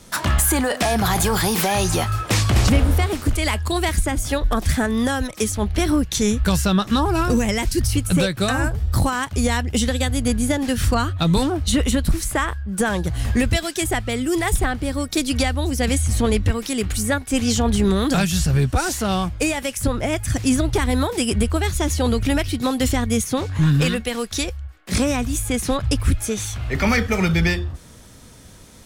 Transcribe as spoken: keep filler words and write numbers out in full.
C'est le M Radio Réveil. Je vais vous faire écouter la conversation entre un homme et son perroquet. Quand ça maintenant là ? Ouais, là tout de suite, c'est D'accord. incroyable. Je l'ai regardé des dizaines de fois. Ah bon ? je, je trouve ça dingue. Le perroquet s'appelle Luna, c'est un perroquet du Gabon. Vous savez, ce sont les perroquets les plus intelligents du monde. Ah, je savais pas ça. Et avec son maître, ils ont carrément des, des conversations. Donc le maître lui demande de faire des sons mm-hmm. et le perroquet réalise ses sons. Écoutez. Et comment il pleure le bébé ?